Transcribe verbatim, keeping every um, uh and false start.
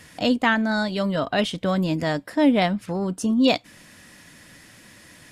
Ada 呢，拥有二十多年的客人服务经验。